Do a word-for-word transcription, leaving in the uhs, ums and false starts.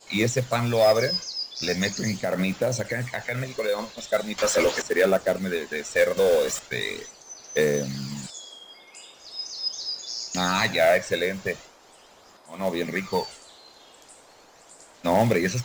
y ese pan lo abre, le meto en carnitas. Acá, acá en México le damos carnitas a lo que sería la carne de, de cerdo, este... Eh, ah, ya, excelente. No, no, bien rico. No, hombre, y esas